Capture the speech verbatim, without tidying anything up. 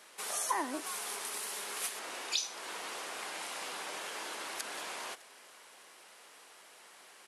Alright.